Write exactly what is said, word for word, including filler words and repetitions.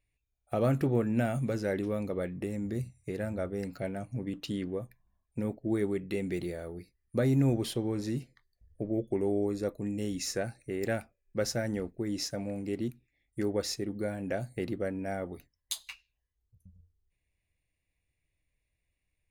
Abantu bonna bazaalibwa nga ba ddembe era nga benkana mu bitiibwa n'okuweebwa eddembe lyabwe. Balina obusobozi obw'okulowooza ku nneeyisa era basaanye okweyisa mu ngeri y'obwasseruganda eri bannaabwe.